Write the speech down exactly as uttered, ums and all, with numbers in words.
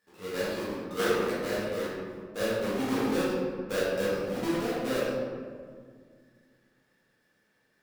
Hey, that shit was great. Like, that's like, that's the music list. That, that's music, yes.